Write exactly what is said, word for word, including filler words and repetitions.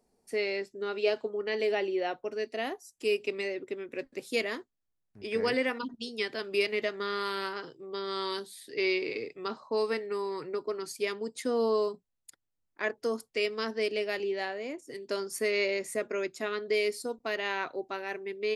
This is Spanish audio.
Entonces no había como una legalidad por detrás que, que me, que me protegiera. Y yo igual Ok. era más niña también, era más, más, eh, más joven, no, no conocía mucho hartos temas de legalidades, entonces se aprovechaban de eso para o pagarme